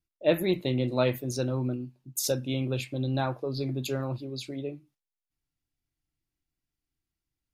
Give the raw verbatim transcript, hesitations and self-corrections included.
"Everything in life is an omen," said the Englishman, and now closing the journal he was reading.